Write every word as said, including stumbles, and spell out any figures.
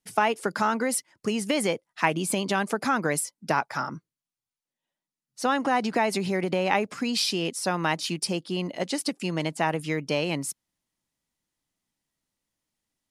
Fight for Congress, please visit Heidi Saint John for Congress dot com. So I'm glad you guys are here today. I appreciate so much you taking uh, just a few minutes out of your day and